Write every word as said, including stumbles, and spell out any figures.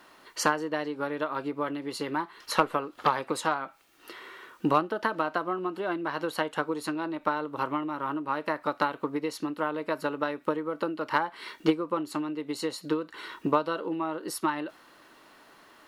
साझेदारी गरेर अघि बढ्ने विषयमा छलफल भएको छ। वन तथा वातावरण मन्त्री ऐन बहादुर साई ठकुरीसँग नेपाल भ्रमणमा रहनुभएका कतारको विदेश मन्त्रालयका जलवायु परिवर्तन तथा दिगोपन सम्बन्धी विशेष दूत बदर उमर इस्माइल